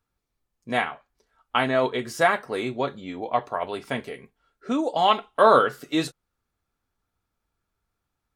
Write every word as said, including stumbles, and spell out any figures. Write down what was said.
Now, I know exactly what you are probably thinking. Who on earth is